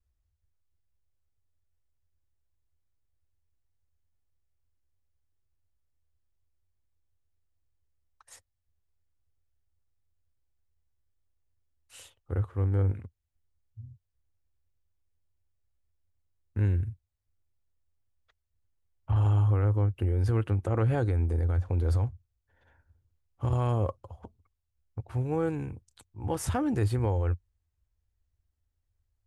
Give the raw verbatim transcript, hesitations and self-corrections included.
그래, 그러면, 음. 아, 그래, 그럼 좀 연습을 좀 따로 해야겠는데, 내가 혼자서. 아, 공은 뭐 사면 되지, 뭐.